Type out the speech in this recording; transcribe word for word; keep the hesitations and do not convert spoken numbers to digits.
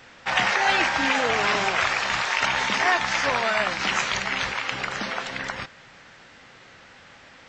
Thank you. Excellent.